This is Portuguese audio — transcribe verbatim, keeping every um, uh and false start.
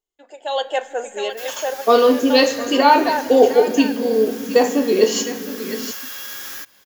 o que é que ela quer fazer. Ou não tivesse que tirar, ou, ou tipo, dessa vez.